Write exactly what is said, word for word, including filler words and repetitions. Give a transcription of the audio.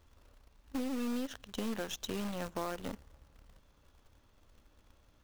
мимимишки день рождения вали